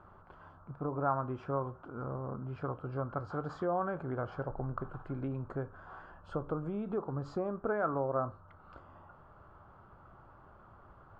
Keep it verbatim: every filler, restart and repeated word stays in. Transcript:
il programma di Cerotto John terza versione, che vi lascerò comunque tutti i link sotto il video come sempre. Allora,